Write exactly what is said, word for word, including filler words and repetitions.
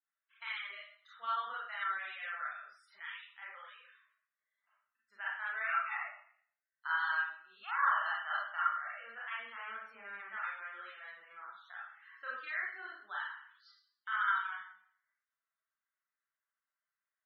and twelve of them are made of rose tonight, I believe. Does that sound right? Okay. Um, yeah, that does sound right. Is, I mean, I don't see anything wrong. I'm really good at doing all this stuff. So here's who's left. Um,